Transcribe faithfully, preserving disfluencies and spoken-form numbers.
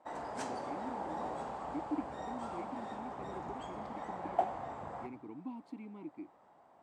எனக்கு ரொம்ப ஆச்சரியமா இருக்கு.